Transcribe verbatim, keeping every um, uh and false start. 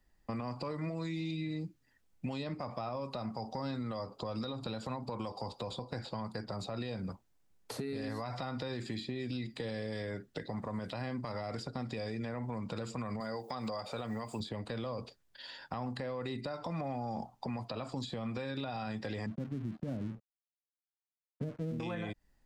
No, no estoy muy, muy empapado tampoco en lo actual de los teléfonos por lo costosos que son, que están saliendo. Sí, Es bastante difícil que te comprometas en pagar esa cantidad de dinero por un teléfono nuevo cuando hace la misma función que el otro. Aunque ahorita como, como está la función de la inteligencia artificial, eh, eh, bueno, y